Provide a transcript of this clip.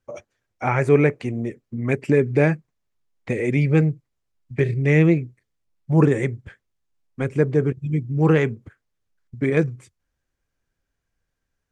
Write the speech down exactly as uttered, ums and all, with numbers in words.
عايز اقول لك ان ماتلاب ده تقريبا برنامج مرعب. ماتلاب ده برنامج مرعب بجد.